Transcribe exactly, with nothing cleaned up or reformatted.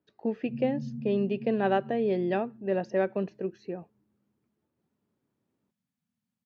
cúfiques que indiquen la data i el lloc de la seva construcció.